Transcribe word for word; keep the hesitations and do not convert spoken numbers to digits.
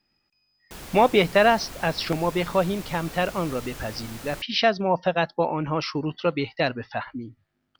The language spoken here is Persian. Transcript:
ما بهتر است از شما بخواهیم کمتر آن را بپذیرید و پیش از موافقت با آنها شروط را بهتر بفهمیم.